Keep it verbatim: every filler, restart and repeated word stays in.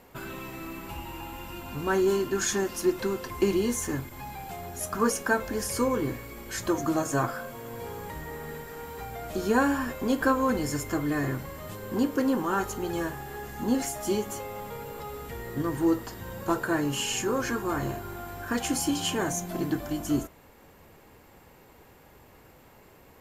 В моей душе цветут ирисы сквозь капли соли, что в глазах. Я никого не заставляю ни понимать меня, ни льстить. Но вот пока еще живая, хочу сейчас предупредить.